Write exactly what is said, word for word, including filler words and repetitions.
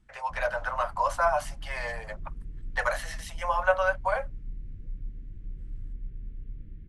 tengo que ir a atender unas cosas, así que ¿te parece si seguimos hablando después?